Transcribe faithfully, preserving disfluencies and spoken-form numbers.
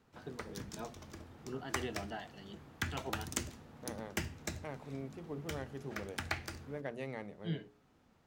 ขึ้นมาเองแล้วมนุษย์อาจจะเดือดร้อนได้อะไรอย่างนี้สำหรับผมนะอ่าอ่าอ่าคุณที่คุณพูดมาคือถูกหมดเลยเรื่องการแย่งงานเนี่ยมัน